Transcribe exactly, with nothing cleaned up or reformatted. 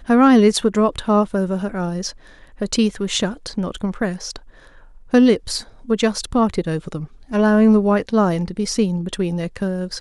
Her eyelids were dropped half over her eyes. Her teeth were shut, not compressed. Her lips were just parted over them, allowing the white line to be seen between their curves.